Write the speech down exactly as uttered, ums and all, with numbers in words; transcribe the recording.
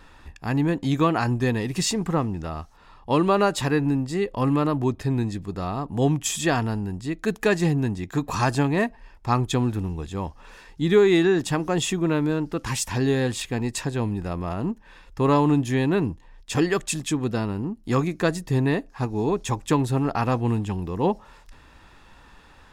아니면 이건 안 되네. 이렇게 심플합니다. 얼마나 잘했는지 얼마나 못했는지보다 멈추지 않았는지 끝까지 했는지 그 과정에 방점을 두는 거죠. 일요일 잠깐 쉬고 나면 또 다시 달려야 할 시간이 찾아옵니다만 돌아오는 주에는 전력 질주보다는 여기까지 되네 하고 적정선을 알아보는 정도로